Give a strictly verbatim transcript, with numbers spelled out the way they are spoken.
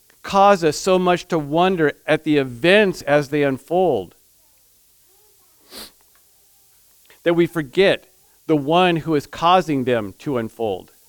cause us so much to wonder at the events as they unfold that we forget the one who is causing them to unfold.